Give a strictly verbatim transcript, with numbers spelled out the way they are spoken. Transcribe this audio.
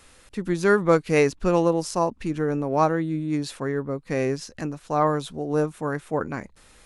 To preserve bouquets, put a little saltpeter in the water you use for your bouquets, and the flowers will live for a fortnight.